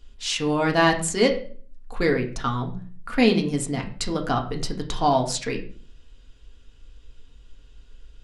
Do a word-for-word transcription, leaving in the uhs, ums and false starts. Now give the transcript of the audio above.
"Sure that's it?" queried Tom, craning his neck to look up into the tall street.